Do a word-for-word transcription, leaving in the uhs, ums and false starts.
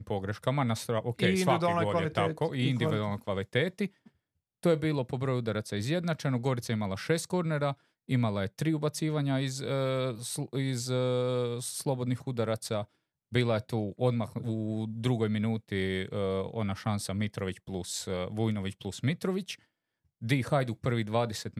pogreškama, na stra... ok, svaki gol je tako, i individualnoj kvaliteti. To je bilo po broju udaraca izjednačeno. Gorica imala šest kornera, imala je tri ubacivanja iz, uh, sl- iz uh, slobodnih udaraca. Bila je tu odmah u drugoj minuti uh, ona šansa Mitrović plus uh, Vujnović plus Mitrović. Di Hajduk prvi dvadeset